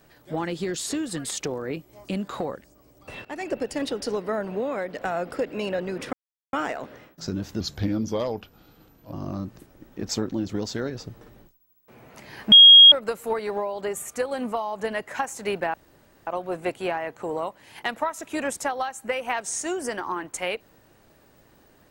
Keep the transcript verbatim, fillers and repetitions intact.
want to hear Susan's story in court. I think the potential to Laverne Ward uh, could mean a new trial. And if this pans out, uh, it certainly is real serious. The mother of the four-year-old is still involved in a custody battle with Vicky Iaculo, and prosecutors tell us they have Susan on tape